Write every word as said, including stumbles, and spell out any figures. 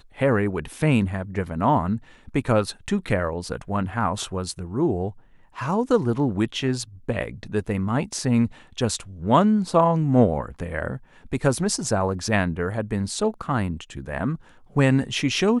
Harry would fain have driven on, because two carols at one house was the rule, how the little witches begged that they might sing just one song more there, because Missus Alexander had been so kind to them when she showed